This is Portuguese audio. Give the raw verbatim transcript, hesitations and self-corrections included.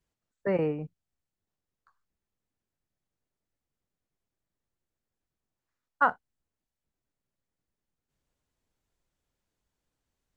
sei. Ah,